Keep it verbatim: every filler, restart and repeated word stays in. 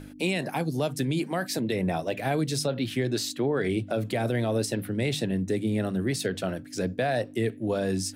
And I would love to meet Mark someday now. Like, I would just love to hear the story of gathering all this information and digging in on the research on it, because I bet it was